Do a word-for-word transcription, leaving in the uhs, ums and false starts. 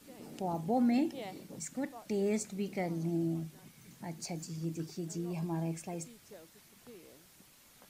ख्वाबों में इसको टेस्ट भी कर लें। अच्छा जी, ये देखिए जी हमारा एक स्लाइस